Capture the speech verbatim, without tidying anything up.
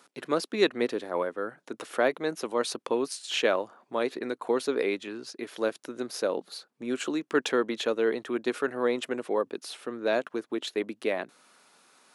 It must be admitted, however, that the fragments of our supposed shell might, in the course of ages, if left to themselves, mutually perturb each other into a different arrangement of orbits from that with which they began.